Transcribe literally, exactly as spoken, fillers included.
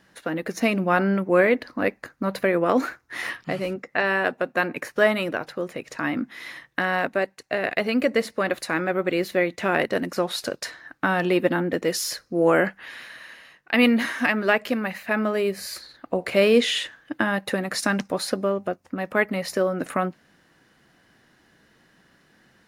it's fine. You could say in one word, like not very well, I think, uh, but then explaining that will take time. Uh, but uh, I think at this point of time, everybody is very tired and exhausted, uh, living under this war. I mean, I'm lucky my family is okay-ish uh, to an extent possible, but my partner is still in the front.